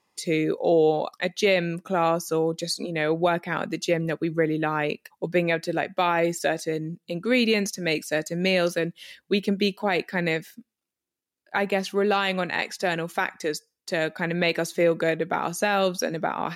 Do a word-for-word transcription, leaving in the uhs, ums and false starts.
to, or a gym class, or just, you know, a workout at the gym that we really like, or being able to like buy certain ingredients to make certain meals. And we can be quite kind of, I guess, relying on external factors to kind of make us feel good about ourselves and about our